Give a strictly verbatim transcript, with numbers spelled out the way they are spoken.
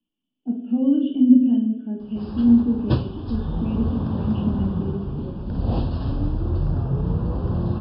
A Polish independent Carpathian Brigade was created to branch line these forces.